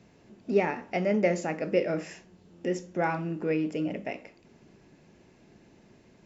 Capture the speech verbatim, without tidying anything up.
ya and then there's like a bit of this brown grey thing at the back